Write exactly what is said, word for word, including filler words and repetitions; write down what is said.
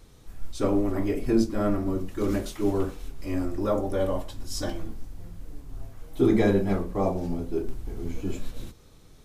So when I get his done, I'm going to go next door and level that off to the same. So the guy didn't have a problem with it, it was just